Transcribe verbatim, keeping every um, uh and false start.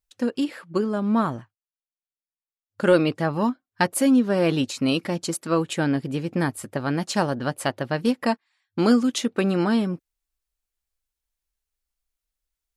что их было мало. Кроме того, оценивая личные качества ученых девятнадцатого — начала двадцатого века, мы лучше понимаем,